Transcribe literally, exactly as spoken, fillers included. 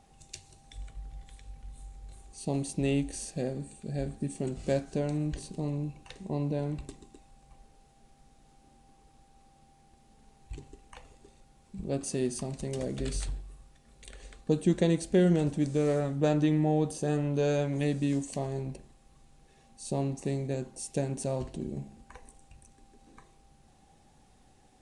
Some snakes have have different patterns on on them. Let's say something like this. But you can experiment with the blending modes, and uh, maybe you find something that stands out to you.